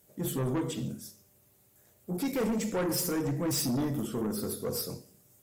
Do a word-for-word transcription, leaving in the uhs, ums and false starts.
e suas rotinas. O que, que a gente pode extrair de conhecimento sobre essa situação?